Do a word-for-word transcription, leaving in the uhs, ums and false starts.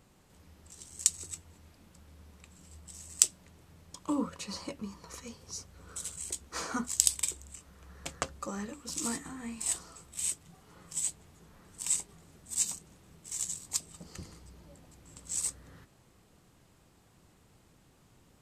Oh, it just hit me in the face. Glad it was my eye.